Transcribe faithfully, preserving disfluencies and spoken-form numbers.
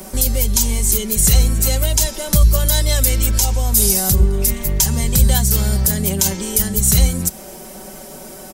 Ni bedi ese ni sente repete mukona ni amedi pabo mi au. Ameni dazo kani radia ni sente.